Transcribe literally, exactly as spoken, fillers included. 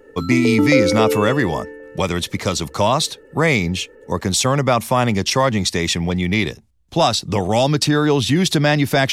But B E V is not for everyone, whether it's because of cost, range, or concern about finding a charging station when you need it. Plus, the raw materials used to manufacture